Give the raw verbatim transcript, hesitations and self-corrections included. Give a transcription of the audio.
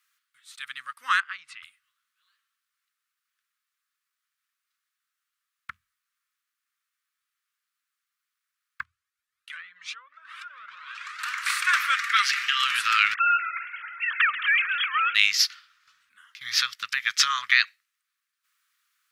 Stephanie, require eighty. Game show on the third line. Stephanie. She knows though. Please, give yourself the bigger target.